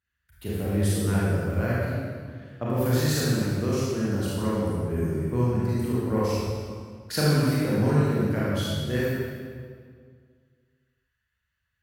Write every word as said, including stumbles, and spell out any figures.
Κεφαλής τον Άρη Δαβαράκη, αποφασίσαμε να εκδώσουμε ένα ασπρόμαυρο περιοδικό με τίτλο «Πρόσωπο». Ξαμοληθήκαμε όλοι και να κάνουμε συμμετέχει